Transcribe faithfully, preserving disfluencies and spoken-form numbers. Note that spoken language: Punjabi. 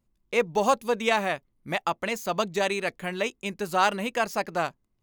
ਇਹ ਬਹੁਤ ਵਧੀਆ ਹੈ! ਮੈਂ ਆਪਣੇ ਸਬਕ ਜਾਰੀ ਰੱਖਣ ਲਈ ਇੰਤਜ਼ਾਰ ਨਹੀਂ ਕਰ ਸਕਦਾ।